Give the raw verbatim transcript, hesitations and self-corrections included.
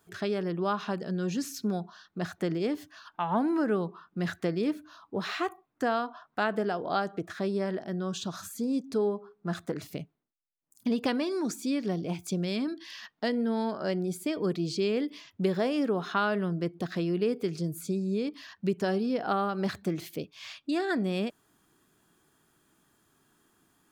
تخيل الواحد أنه جسمه مختلف، عمره مختلف، وحتى بعد الأوقات بتخيل أنه شخصيته مختلفة. اللي كمان مثير للاهتمام أنه النساء والرجال بغيروا حالهم بالتخيلات الجنسية بطريقة مختلفة. يعني